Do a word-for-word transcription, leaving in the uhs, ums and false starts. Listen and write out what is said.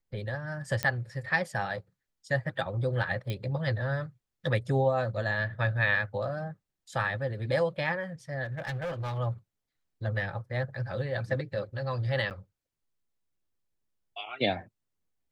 thì nó sợi xanh sẽ thái sợi, sẽ, sẽ trộn chung lại thì cái món này nó nó bị chua gọi là hòa hòa của xoài với lại vị béo của cá, nó sẽ rất ăn rất là ngon luôn. Lần nào ông sẽ ăn thử thì ông sẽ biết được nó ngon như thế nào. Có nha.